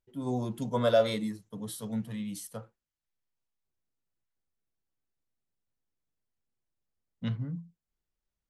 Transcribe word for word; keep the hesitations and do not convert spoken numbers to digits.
Tu, tu come la vedi sotto questo punto di vista? Mhm.